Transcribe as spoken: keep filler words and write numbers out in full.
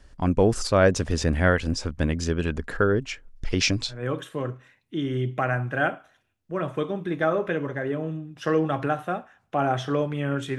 On both sides of his inheritance have been exhibited the courage, patience, de Oxford. Y para entrar, bueno, fue complicado, pero porque había un, solo una plaza para solo mi universidad.